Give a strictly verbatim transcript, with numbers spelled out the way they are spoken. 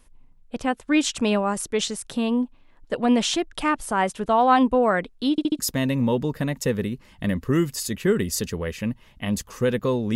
It hath reached me, O auspicious king, that when the ship capsized with all on board, expanding mobile connectivity, an improved security situation, and critical